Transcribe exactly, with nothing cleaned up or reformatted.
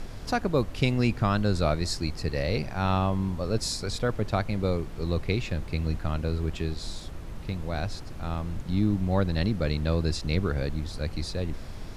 Talk about Kingly Condos obviously today, um, but let's, let's start by talking about the location of Kingly Condos, which is King West. Um, you more than anybody know this neighborhood. You, like you said, you've